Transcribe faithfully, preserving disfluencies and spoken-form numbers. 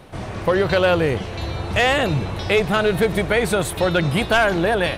for ukulele and eight hundred fifty pesos for the guitar lele.